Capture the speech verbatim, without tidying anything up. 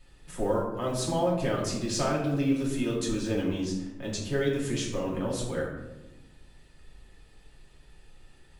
For, on small accounts, he decided to leave the field to his enemies and to carry the fishbone elsewhere.